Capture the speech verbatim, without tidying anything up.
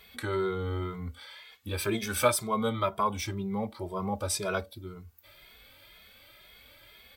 que il a fallu que je fasse moi-même ma part du cheminement pour vraiment passer à l'acte de